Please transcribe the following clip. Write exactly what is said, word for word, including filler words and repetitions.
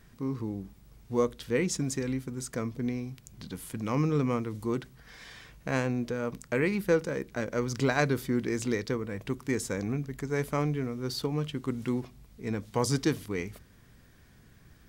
people who worked very sincerely for this company, did a phenomenal amount of good. And uh, I really felt I, I, I was glad a few days later when I took the assignment, because I found, you know, there's so much you could do in a positive way.